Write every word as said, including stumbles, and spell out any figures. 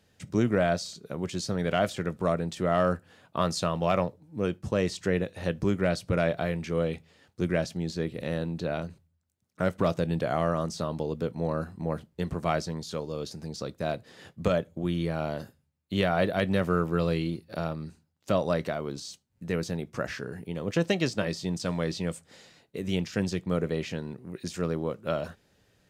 bluegrass, which is something that I've sort of brought into our ensemble. I don't really play straight ahead bluegrass, but I, I enjoy bluegrass music, and uh, I've brought that into our ensemble a bit more, more improvising solos and things like that. But we, uh, yeah, I'd, I'd never really um, felt like I was, there was any pressure, you know, which I think is nice in some ways. You know, the intrinsic motivation is really what uh,